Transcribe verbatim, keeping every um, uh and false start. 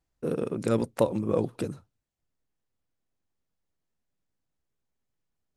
آه، جاب الطقم بقى وكده.